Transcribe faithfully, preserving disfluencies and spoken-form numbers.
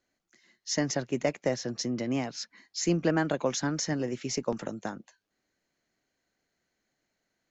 Sense arquitectes, sense enginyers, simplement recolzant-se en l'edifici confrontant.